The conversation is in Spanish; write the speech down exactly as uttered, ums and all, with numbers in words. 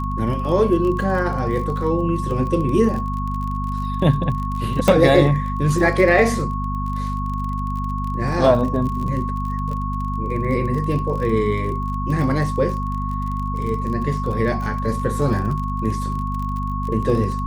No, no, no, yo nunca había tocado un instrumento en mi vida. Yo no sabía, okay. que, yo no sabía que era eso. Ya, bueno, en, en ese tiempo, eh, una semana después, eh, tenía que escoger a, a tres personas, ¿no? Listo. Entonces,